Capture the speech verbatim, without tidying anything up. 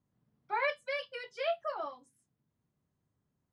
Birds make you jiggles.